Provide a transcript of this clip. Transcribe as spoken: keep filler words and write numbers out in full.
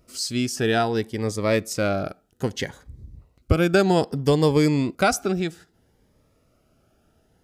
в свій серіал, який називається «Ковчег». Перейдемо до новин кастингів.